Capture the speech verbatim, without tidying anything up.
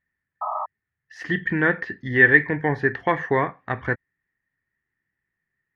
Slipknot y est récompensé trois fois après